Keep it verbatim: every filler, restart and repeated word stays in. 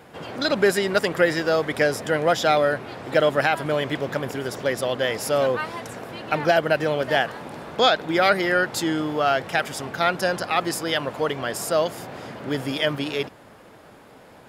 A little busy, nothing crazy though, because during rush hour, we've got over half a million people coming through this place all day. So I'm glad we're not dealing with that. But we are here to uh, capture some content. Obviously, I'm recording myself with the M V eighty.